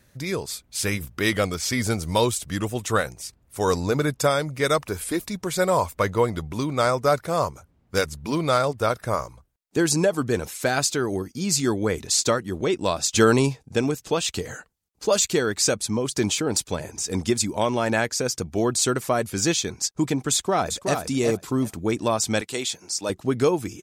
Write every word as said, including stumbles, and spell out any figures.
Deals. Save big on the season's most beautiful trends. For a limited time, get up to fifty percent off by going to Blue Nile dot com. That's Blue Nile dot com. There's never been a faster or easier way to start your weight loss journey than with PlushCare. PlushCare accepts most insurance plans and gives you online access to board-certified physicians who can prescribe F D A-approved weight loss medications like Wegovy